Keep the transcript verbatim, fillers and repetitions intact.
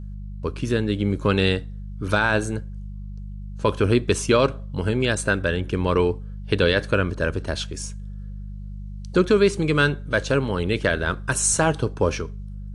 با کی زندگی میکنه، وزن، فاکتورهای بسیار مهمی هستن برای اینکه ما رو هدایت کنن به طرف تشخیص. دکتر ویس میگه من بچه رو معاینه کردم از سر تا پاشو،